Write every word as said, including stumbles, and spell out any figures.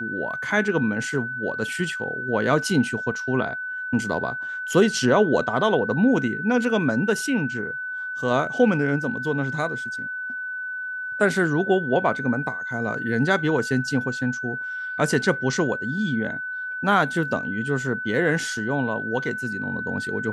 我开这个门是我的需求，我要进去或出来，你知道吧？所以只要我达到了我的目的，那这个门的性质和后面的人怎么做那是他的事情。但是如果我把这个门打开了，人家比我先进或先出，而且这不是我的意愿，那就等于就是别人使用了我给自己弄的东西，我就